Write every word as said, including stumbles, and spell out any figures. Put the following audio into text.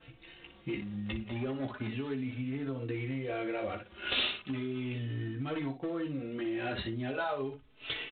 eh, digamos que yo elegiré dónde iré a grabar. El Mario Cohen me ha señalado